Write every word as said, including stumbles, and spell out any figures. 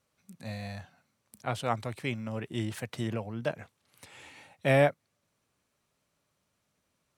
eh, alltså antal kvinnor i fertil ålder. Eh,